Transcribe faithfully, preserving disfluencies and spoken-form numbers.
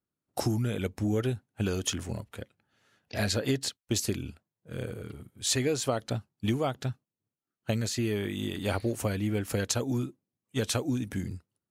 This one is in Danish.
kunne eller burde have lavet telefonopkald. Ja. Altså et, bestille øh, sikkerhedsvagter, livvagter, ringe og sige, jeg har brug for jer alligevel, for jeg tager ud, jeg tager ud i byen.